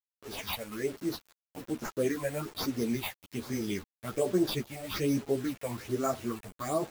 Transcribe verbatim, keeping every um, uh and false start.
της Θεσσαλονίκης, όπου τους περίμεναν συγγενείς και φίλοι. Κατόπιν ξεκίνησε η υποβολή των φιλάθλων του ΠΑΟΚ